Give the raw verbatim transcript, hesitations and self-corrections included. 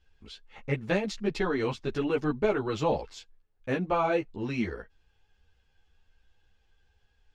Advanced materials that deliver better results, and by Lear.